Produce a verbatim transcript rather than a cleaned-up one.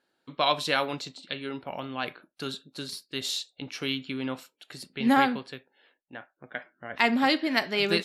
But obviously, I wanted your input on, like, does does this intrigue you enough because it's been no. prequel to... No, okay, right. I'm hoping that the original